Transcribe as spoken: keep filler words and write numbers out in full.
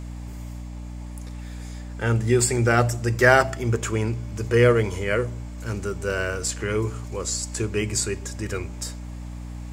And using that, the gap in between the bearing here and the, the screw was too big, so it didn't